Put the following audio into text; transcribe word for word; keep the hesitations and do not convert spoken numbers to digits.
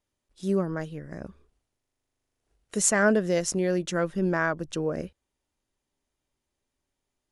You are my hero." The sound of this nearly drove him mad with joy.